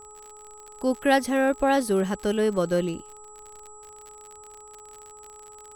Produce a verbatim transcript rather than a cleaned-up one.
কোকৰাঝাৰৰ পৰা যোৰহাটলৈ বদলি